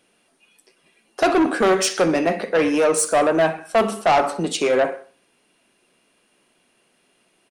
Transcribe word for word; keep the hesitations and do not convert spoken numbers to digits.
Tugann cuairt go minic ar dhéal scoileanna fud fad na tíre.